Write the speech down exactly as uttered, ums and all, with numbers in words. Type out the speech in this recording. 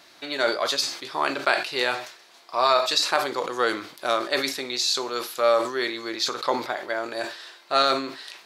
You know, I just behind the back here, I just haven't got the room. Um, everything is sort of uh, really, really sort of compact around there. Um,